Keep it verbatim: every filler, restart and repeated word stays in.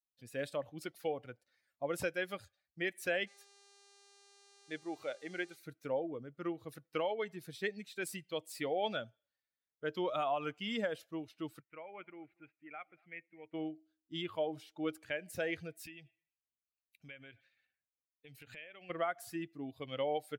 Das hat mich sehr stark herausgefordert. Aber es hat einfach mir gezeigt, wir brauchen immer wieder Vertrauen. Wir brauchen Vertrauen in die verschiedensten Situationen. Wenn du eine Allergie hast, brauchst du Vertrauen darauf, dass die Lebensmittel, die du einkaufst, gut gekennzeichnet sind. Wenn wir im Verkehr unterwegs sind, brauchen wir auch Vertrauen